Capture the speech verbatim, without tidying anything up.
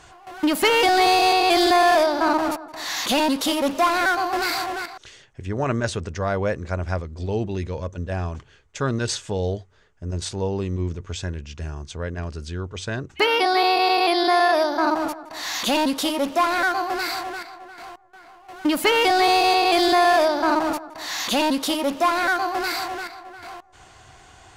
You feeling love? Can you keep it down? If you want to mess with the dry wet and kind of have it globally go up and down, turn this full and then slowly move the percentage down. So right now it's at zero percent. Feeling love? Can you keep it down? You feeling love? Can you keep it down?